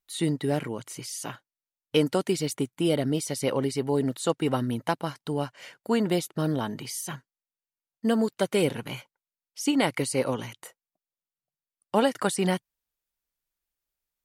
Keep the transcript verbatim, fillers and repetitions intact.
syntyä Ruotsissa. En totisesti tiedä, missä se olisi voinut sopivammin tapahtua kuin Westmanlandissa. No mutta terve. Sinäkö se olet? Oletko sinä